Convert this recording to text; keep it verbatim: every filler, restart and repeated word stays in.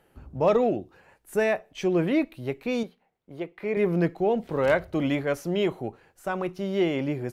Барул – це чоловік, який є керівником проекту «Ліга сміху». Саме тієї Ліги